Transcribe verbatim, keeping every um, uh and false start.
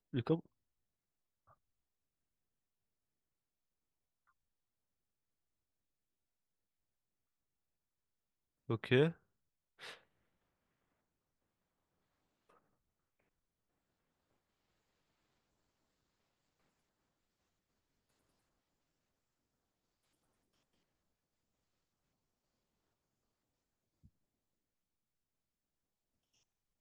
Le com- Ok.